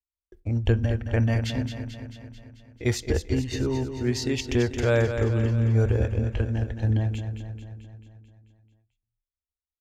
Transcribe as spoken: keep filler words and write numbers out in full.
Internet connection. If the issue persisted, try to bring your internet connection.